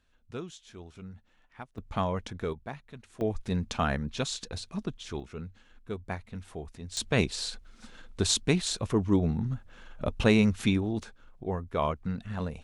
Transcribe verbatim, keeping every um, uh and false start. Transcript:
Those children have the power to go back and forth in time, just as other children go back and forth in space. The space of a room, a playing field, or a garden alley.